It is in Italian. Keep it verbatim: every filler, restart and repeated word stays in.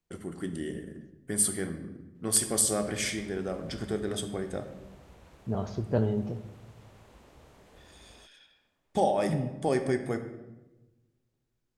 Liverpool, quindi penso che non si possa prescindere da un giocatore della sua qualità. No, assolutamente. Poi, Mm. poi, poi, poi,